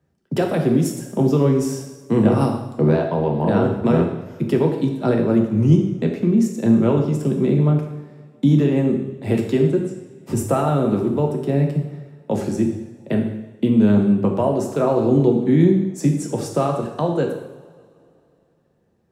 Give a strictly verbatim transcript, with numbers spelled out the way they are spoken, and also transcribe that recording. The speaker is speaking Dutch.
Ik had dat gemist, om zo nog eens... Mm-hmm. Ja, wij allemaal. Ja, maar ja. ik heb ook iets... Allee, wat ik niet heb gemist, en wel gisteren heb meegemaakt, iedereen herkent het. Je staat naar de voetbal te kijken, of je zit... En in een bepaalde straal rondom u zit of staat er altijd